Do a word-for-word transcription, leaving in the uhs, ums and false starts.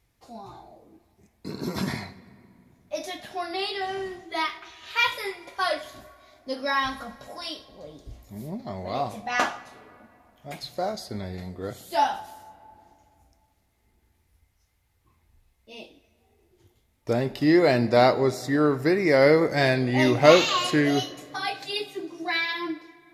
It's a tornado that hasn't touched the ground completely. Oh, wow. It's about to. That's fascinating, Griff. So, it, thank you, and that was your video, and you and hope to...